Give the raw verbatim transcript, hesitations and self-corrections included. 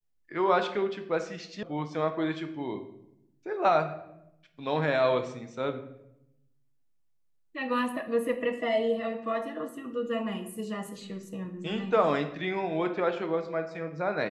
Eu acho que eu, tipo, assisti por ser uma coisa, tipo, sei lá, tipo, não real, assim, sabe? Você gosta, você prefere Harry Potter ou Senhor dos Anéis? Você já assistiu O Senhor dos Anéis? Então, entre um e outro, eu acho que eu gosto mais do Senhor dos Anéis.